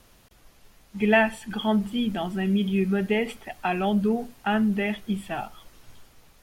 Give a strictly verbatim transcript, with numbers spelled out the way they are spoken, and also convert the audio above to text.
Glas grandit dans un milieu modeste à Landau an der Isar.